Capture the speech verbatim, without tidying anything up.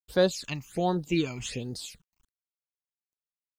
surface and formed the oceans.